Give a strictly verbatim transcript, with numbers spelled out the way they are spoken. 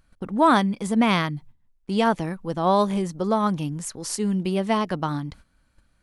But one is a man. The other, with all his belongings, will soon be a vagabond.